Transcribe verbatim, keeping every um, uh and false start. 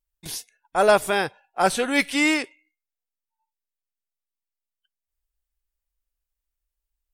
à la fin, à celui qui